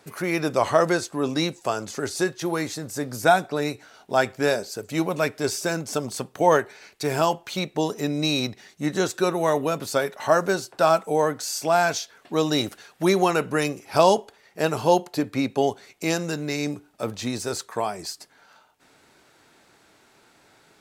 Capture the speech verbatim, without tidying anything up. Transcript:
created the Harvest Relief Funds for situations exactly like this. If you would like to send some support to help people in need, you just go to our website, harvest.org slash relief. We want to bring help and hope to people in the name of Jesus Christ.